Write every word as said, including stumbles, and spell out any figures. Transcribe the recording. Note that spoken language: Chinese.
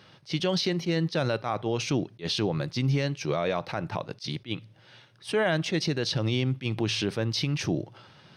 其中先天占了大多数，也是我们今天主要要探讨的疾病。虽然确切的成因并不十分清楚，